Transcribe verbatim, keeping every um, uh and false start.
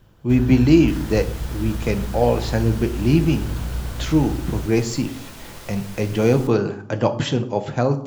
We believe that we can all celebrate living through progressive and enjoyable adoption of healthy